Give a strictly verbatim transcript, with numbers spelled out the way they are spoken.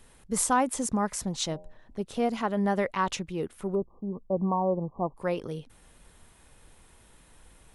Besides his marksmanship, the kid had another attribute for which he admired himself greatly.